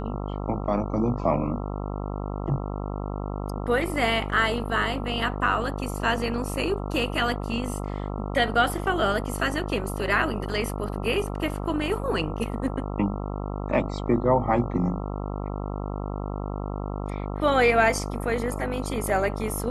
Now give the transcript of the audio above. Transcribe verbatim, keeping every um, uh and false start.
Comparam com a do Paulo, né? Pois é, aí vai, vem a Paula, quis fazer não sei o que que ela quis. Então, igual você falou, ela quis fazer o quê? Misturar o inglês e o português? Porque ficou meio ruim. Sim. É, quis pegar o hype, né? Foi, eu acho que foi justamente isso. Ela quis